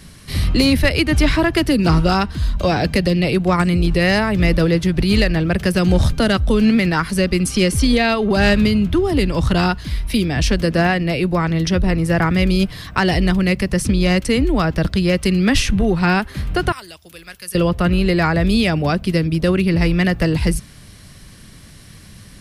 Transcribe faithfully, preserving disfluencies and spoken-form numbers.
لفائدة حركة النهضة. وأكد النائب عن النداء عماد دولة جبريل أن المركز مخترق من أحزاب سياسية ومن دول أخرى، فيما شدد النائب عن الجبهة نزار عمامي على أن هناك تسميات وترقيات مشبوهة تتعلق بالمركز الوطني للإعلامية، مؤكدا بدوره الهيمنة الحزبية